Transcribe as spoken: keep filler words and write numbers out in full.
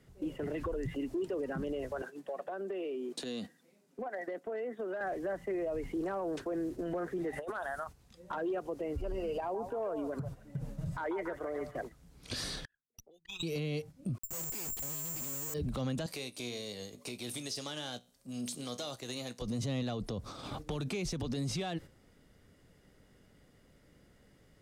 hice el récord de circuito, que también es, bueno, importante. Y sí. Bueno, después de eso ya, ya se avecinaba un buen, un buen fin de semana, ¿no? Había potencial en el auto y bueno, había que aprovecharlo. Eh, comentás que, que, que, que el fin de semana notabas que tenías el potencial en el auto. ¿Por qué ese potencial?